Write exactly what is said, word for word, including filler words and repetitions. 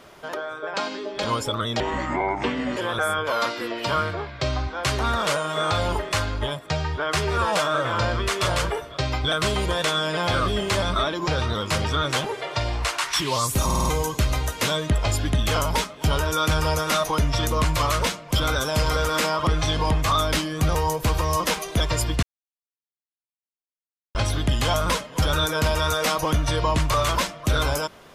You know what I mean? La vida, la vida. All the good as girls, you know what I'm saying? She want fuck like a speaky, yeah. Sha la la la la la la punchy bumper. Sha la la la la la punchy bumper. You know for fuck like a speaky, a speaky, yeah. Sha la la la la la punchy bumper.